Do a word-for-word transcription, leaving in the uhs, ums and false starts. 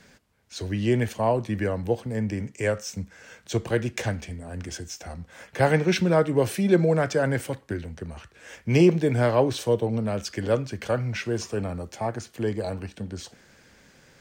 So wie jene Frau, die wir am Wochenende in Erzten zur Prädikantin eingesetzt haben. Karin Rischmüller hat über viele Monate eine Fortbildung gemacht. Neben den Herausforderungen als gelernte Krankenschwester in einer Tagespflegeeinrichtung des